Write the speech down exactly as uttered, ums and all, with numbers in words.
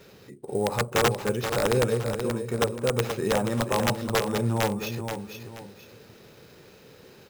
وحتى رحت سرشت عليها لقيتها هتقول كده وبتاع، بس يعني ايه ما تعمقش برضه لان هو مش